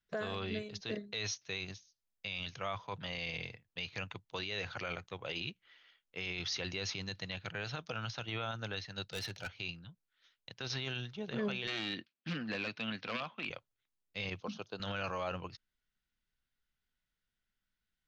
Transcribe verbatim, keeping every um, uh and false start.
Estoy, estoy, Totalmente. este, es- en el trabajo me, me dijeron que podía dejar la laptop ahí, eh, si al día siguiente tenía que regresar para no estar llevándole haciendo todo ese trajín, ¿no? Entonces yo, yo dejo ahí Mm, el, la laptop en el trabajo y ya. Eh, por suerte no me la robaron porque